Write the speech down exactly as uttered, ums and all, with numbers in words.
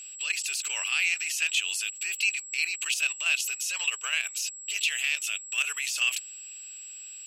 Place to score high-end essentials at fifty to eighty percent less than similar brands. Get your hands on buttery soft